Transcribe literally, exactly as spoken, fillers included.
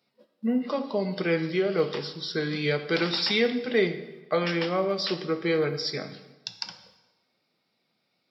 Nunca comprendió lo que sucedía, pero siempre agregaba su propia versión.